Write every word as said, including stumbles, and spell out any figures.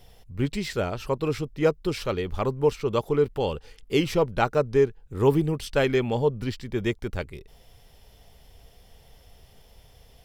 ব্রিটিশরা সতেরোশো তিয়াত্তর সালে ভারতবর্ষ দখলের পর এই সব ডাকাতদের রবিনহুড স্টাইলে মহৎ দৃষ্টিতে দেখতে থাকে